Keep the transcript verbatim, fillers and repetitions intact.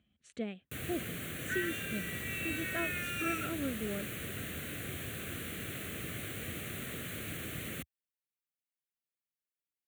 Stay. Quick, seize him. He's about to spring overboard.